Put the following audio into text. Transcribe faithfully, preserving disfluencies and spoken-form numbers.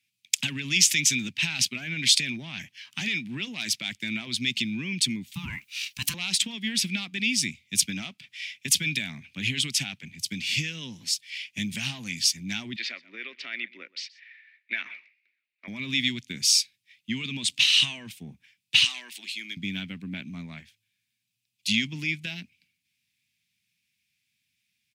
I release things into the past, but I didn't understand why. I didn't realize back then I was making room to move forward. But the last twelve years have not been easy. It's been up, it's been down. But here's what's happened. It's been hills and valleys, and now we just have little tiny blips. Now, I want to leave you with this. You are the most powerful, powerful human being I've ever met in my life. Do you believe that?